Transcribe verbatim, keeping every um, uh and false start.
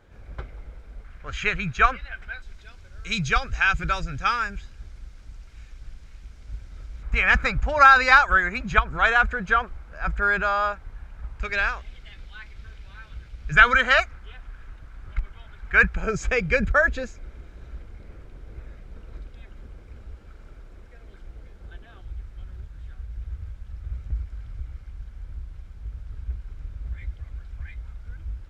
Well, shit, he jumped. He jumped half a dozen times. Damn, that thing pulled out of the outrigger. He jumped right after it jumped, after it uh, took it out. Is that what it hit? Yeah. Good, say good purchase.